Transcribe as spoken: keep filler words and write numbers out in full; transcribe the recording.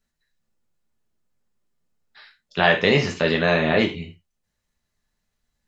La de tenis está llena de aire.